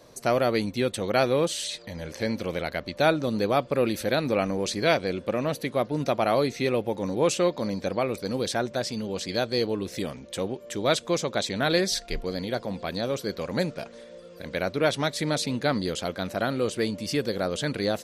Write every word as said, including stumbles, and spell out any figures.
Hasta ahora veintiocho grados en el centro de la capital, donde va proliferando la nubosidad. El pronóstico apunta para hoy cielo poco nuboso, con intervalos de nubes altas y nubosidad de evolución. Chubascos ocasionales que pueden ir acompañados de tormenta. Temperaturas máximas sin cambios, alcanzarán los veintisiete grados en Riazor.